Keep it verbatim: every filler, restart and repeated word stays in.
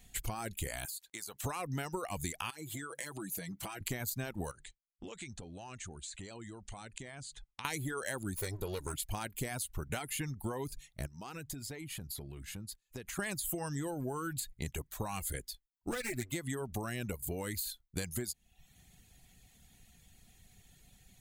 Podcast is a proud member of the I Hear Everything Podcast Network. Looking to launch or scale your podcast? I Hear Everything delivers podcast production, growth, and monetization solutions that transform your words into profit. Ready to give your brand a voice? Then visit